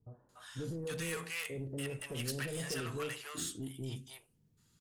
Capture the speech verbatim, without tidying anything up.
Yo te digo que en, en mi experiencia en los colegios y, y, y